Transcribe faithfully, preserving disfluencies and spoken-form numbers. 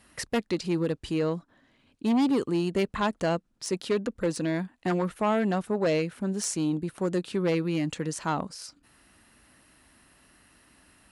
expected he would appeal. Immediately they packed up, secured the prisoner, and were far enough away from the scene before the curé re-entered his house.